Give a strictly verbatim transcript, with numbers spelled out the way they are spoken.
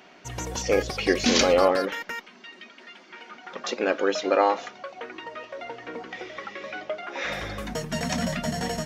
This thing is piercing my arm. I'm taking that bracelet off.